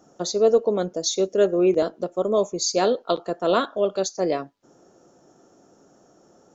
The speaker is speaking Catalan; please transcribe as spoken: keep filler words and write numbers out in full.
la seva documentació traduïda de forma oficial al català o al castellà.